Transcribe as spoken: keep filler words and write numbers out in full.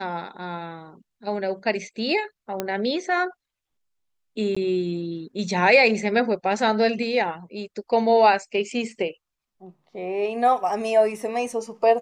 a, a, a una Eucaristía, a una misa, y, y ya, y ahí se me fue pasando el día. ¿Y tú cómo vas? ¿Qué hiciste? Ok, no, a mí hoy se me hizo súper